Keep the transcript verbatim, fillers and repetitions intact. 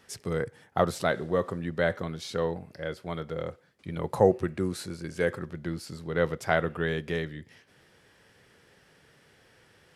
But I would just like to welcome you back on the show as one of the, you know, co-producers, executive producers, whatever title Greg gave you.